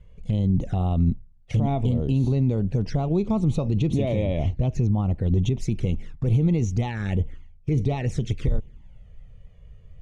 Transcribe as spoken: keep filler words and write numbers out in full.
and um, travelers in, in England. They're they're travel. He calls himself the Gypsy yeah, King. Yeah, yeah. That's his moniker, the Gypsy King. But him and his dad, his dad is such a character.